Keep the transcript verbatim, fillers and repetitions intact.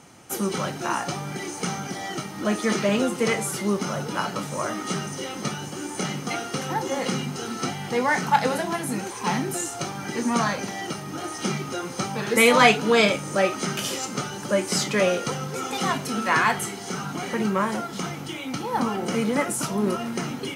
swoop like that. Like your bangs didn't swoop like that before. It kind of did. They weren't. It wasn't quite as intense. It was more like. But it was they so like went like like straight. They didn't have to do that. Pretty much. No. They didn't swoop.